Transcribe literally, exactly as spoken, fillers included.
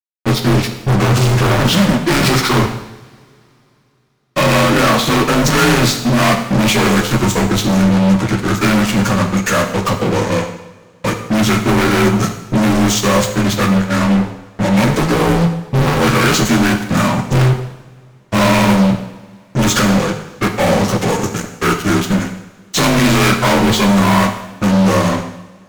That's good. Well, that's just drums. Yeah, just true. Uh, yeah, so, and today is not necessarily like super focused on one particular thing. It's going to kind of recap a couple of, uh, like, music-related news stuff that we started down a month ago, or like, I guess a few weeks now. Um, just kind of like, all a couple other things there too. Some music, probably some not, and, uh,